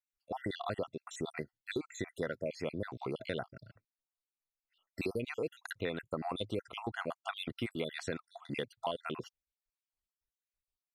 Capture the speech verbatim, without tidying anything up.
omia ajatuksiani ja yksinkertaisia neuvoja elämään. Tiedän jo etukäteen, että monet, jotka lukevat tämän kirjan ja sen ohjeet palvelusta,